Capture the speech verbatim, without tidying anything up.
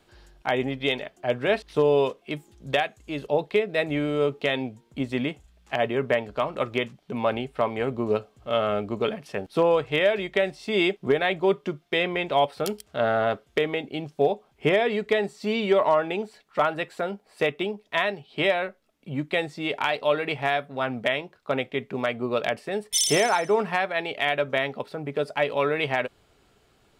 identity and address. So if that is okay, then you can easily add your bank account or get the money from your Google uh, Google AdSense. So here you can see when I go to payment option, uh, payment info, here you can see your earnings, transaction setting, and here you can see I already have one bank connected to my Google AdSense. Here I don't have any add a bank option because I already had